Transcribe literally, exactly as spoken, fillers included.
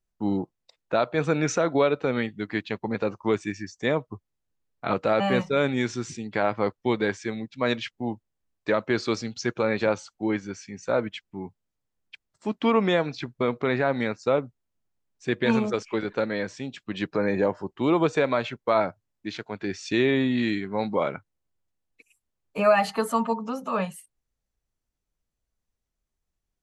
Tipo, tava pensando nisso agora também, do que eu tinha comentado com você esses tempos. Aí eu tava É. pensando nisso, assim, cara. Falei, pô, deve ser muito maneiro, tipo, ter uma pessoa assim pra você planejar as coisas, assim, sabe? Tipo, futuro mesmo, tipo, plan- planejamento, sabe? Você pensa Sim. nessas coisas também, assim, tipo, de planejar o futuro, ou você é mais, tipo, ah, deixa acontecer e vambora? Eu acho que eu sou um pouco dos dois.